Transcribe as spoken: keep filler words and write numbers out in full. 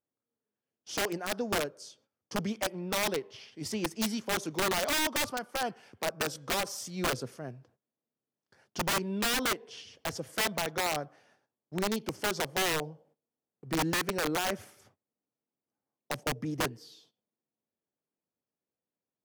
So in other words, to be acknowledged. You see, it's easy for us to go like, oh, God's my friend. But does God see you as a friend? To be acknowledged as a friend by God, we need to first of all be living a life of obedience.